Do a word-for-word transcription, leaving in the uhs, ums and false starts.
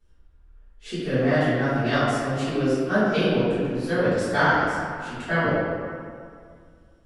She could imagine nothing else, and she was unable to preserve a disguise. She trembled.